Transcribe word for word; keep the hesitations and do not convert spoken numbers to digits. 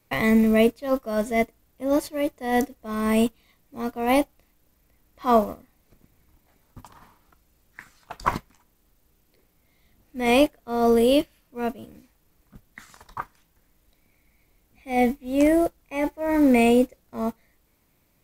and Rachel Gosset, illustrated by Margaret Power. Make a leaf rubbing. Have you ever made a